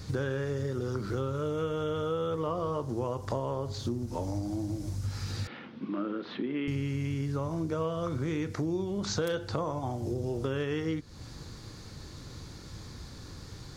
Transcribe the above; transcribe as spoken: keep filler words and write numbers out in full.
d'elle, je la vois pas souvent. Me suis engagé pour sept ans au Ré.